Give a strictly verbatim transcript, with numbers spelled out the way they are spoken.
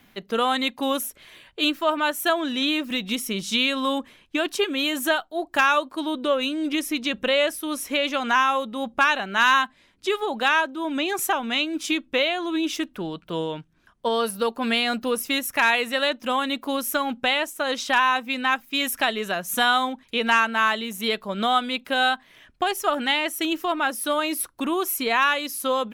eletrônicos, informação livre de sigilo e otimiza o cálculo do Índice de Preços Regional do Paraná, divulgado mensalmente pelo Instituto. Os documentos fiscais eletrônicos são peça-chave na fiscalização e na análise econômica, pois fornecem informações cruciais sobre